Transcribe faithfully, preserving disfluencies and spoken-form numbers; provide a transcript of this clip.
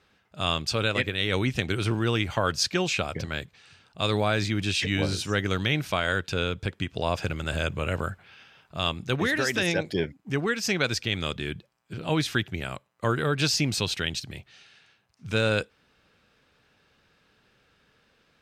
Um, so it had like it, an A O E thing, but it was a really hard skill shot yeah. to make. Otherwise, you would just it use was. regular main fire to pick people off, hit them in the head, whatever. Um, the it's weirdest thing, deceptive. the weirdest thing about this game, though, dude, it always freaked me out, or or just seems so strange to me. The